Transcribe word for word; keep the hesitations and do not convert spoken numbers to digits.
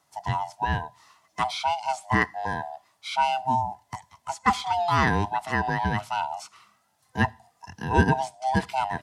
today's world. And she is that mom. She will, especially now with her U F Os. It, it was looking